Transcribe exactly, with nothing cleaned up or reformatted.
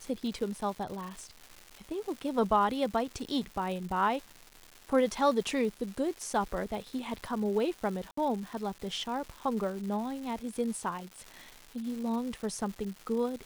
said he to himself at last, if they will give a body a bite to eat by and by. For to tell the truth, the good supper that he had come away from at home had left a sharp hunger gnawing at his insides, and he longed for something good